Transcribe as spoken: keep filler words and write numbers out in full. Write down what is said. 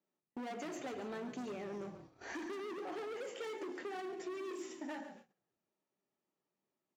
You are just like a monkey, I don't know. You always like to climb trees.